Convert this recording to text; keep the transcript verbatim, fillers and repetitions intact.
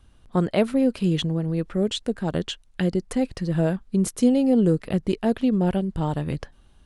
On every occasion when we approached the cottage, I detected her in stealing a look at the ugly modern part of it.